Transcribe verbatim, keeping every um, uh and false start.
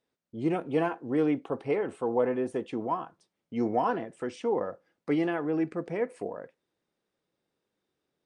you don't, you're not really prepared for what it is that you want. You want it for sure, but you're not really prepared for it.